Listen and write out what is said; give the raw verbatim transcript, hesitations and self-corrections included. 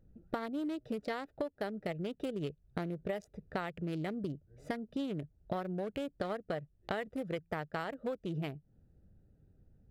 पानी में खिंचाव को कम करने के लिए अनुप्रस्थ काट में लंबी, संकीर्ण और मोटे तौर पर अर्धवृत्ताकार होती हैं।